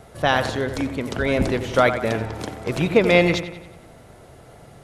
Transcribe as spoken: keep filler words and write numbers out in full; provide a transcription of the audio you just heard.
faster if you can preemptive strike them. If you can manage